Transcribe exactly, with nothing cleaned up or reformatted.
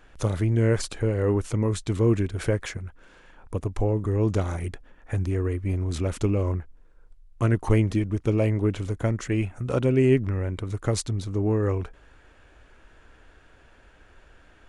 thought he nursed her with the most devoted affection, but the poor girl died, and the Arabian was left alone, unacquainted with the language of the country and utterly ignorant of the customs of the world.